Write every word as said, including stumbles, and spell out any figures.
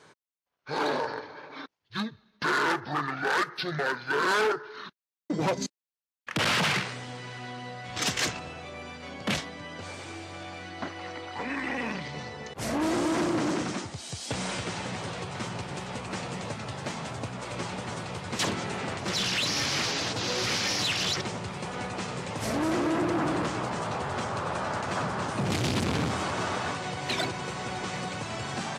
You dare bring light to my lair? What?